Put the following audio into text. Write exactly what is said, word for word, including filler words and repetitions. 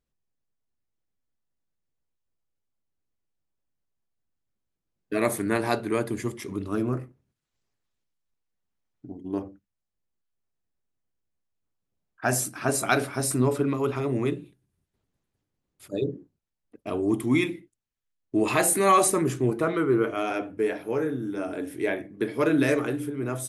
تعرف ان انا لحد دلوقتي ما شفتش اوبنهايمر؟ والله. حاسس حاسس عارف حاسس ان هو فيلم اول حاجه ممل. فاهم؟ او طويل. وحاسس ان انا اصلا مش مهتم ب- بحوار ال... الف- يعني بالحوار اللي قايم عليه الفيلم نفسه.